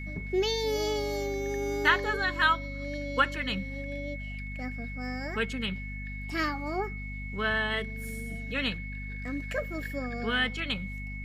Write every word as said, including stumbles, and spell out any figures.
Me. That doesn't help. What's your name? Christopher. What's your name? Towel. What's your name? I'm Christopher. What's your name?